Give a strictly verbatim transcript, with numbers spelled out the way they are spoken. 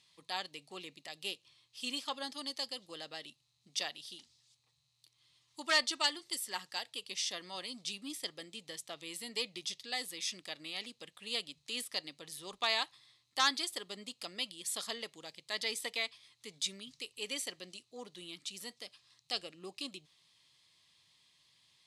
Mortar दे गोले B दागे। खीरी खबरां थ्होने तगर गोलाबारी जारी ही। उपराज्यपाल हुंदे सलाहकार के के शर्मा होरें जिमीं सरबंधी दस्तावेजें दे डिजिटलाइजेशन करने आह्ली प्रक्रिया गी तेज करने पर जोर पाया तां जे सरबंधी कम्में गी सखल्ले पूरा कीता जाई सकै ते जिमीं ते एह्दे सरबंधी होर दूइयां चीजें तगर लोकें दी